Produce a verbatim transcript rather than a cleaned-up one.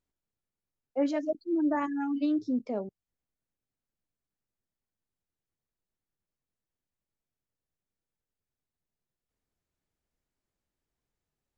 Eu já vou te mandar o link, então.